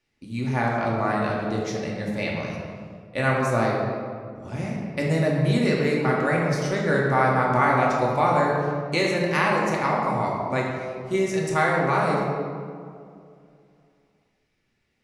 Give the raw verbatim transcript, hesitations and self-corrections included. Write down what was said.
You have a line of addiction in your family." And I was like, "What?" And then immediately my brain was triggered by my biological father is an addict to alcohol. Like, his entire life